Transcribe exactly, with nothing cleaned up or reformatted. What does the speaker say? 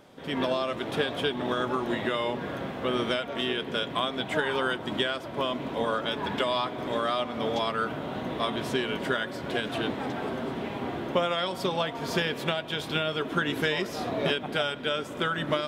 A lot of attention wherever we go, whether that be at the on the trailer, at the gas pump, or at the dock, or out in the water. Obviously it attracts attention. But I also like to say it's not just another pretty face. It uh, does thirty